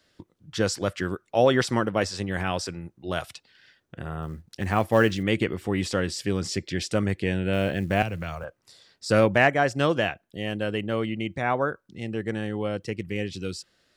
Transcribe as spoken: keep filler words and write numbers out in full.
just left your all your smart devices in your house and left? Um, and how far did you make it before you started feeling sick to your stomach and uh, and bad about it? So bad guys know that, and uh, they know you need power, and they're going to uh, take advantage of those